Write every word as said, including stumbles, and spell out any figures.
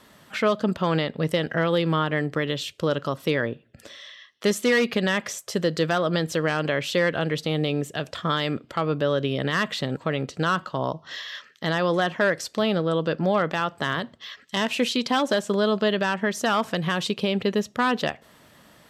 structural component within early modern British political theory. This theory connects to the developments around our shared understandings of time, probability, and action, according to Knockhall. And I will let her explain a little bit more about that after she tells us a little bit about herself and how she came to this project.